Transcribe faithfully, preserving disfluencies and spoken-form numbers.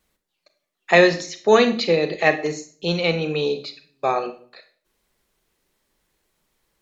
I was disappointed at this inanimate bulk.